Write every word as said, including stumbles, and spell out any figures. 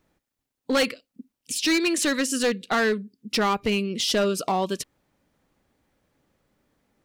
like, streaming services are, are dropping shows all the time.